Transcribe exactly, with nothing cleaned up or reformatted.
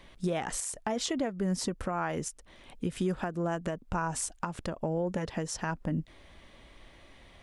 Yes, I should have been surprised if you had let that pass after all that has happened.